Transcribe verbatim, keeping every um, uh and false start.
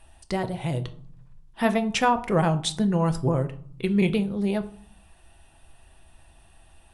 dead ahead. Having chopped around to the northward, immediately